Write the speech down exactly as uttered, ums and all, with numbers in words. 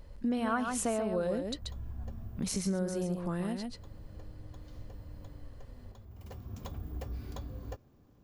May I say a word? Missus Mosey inquired.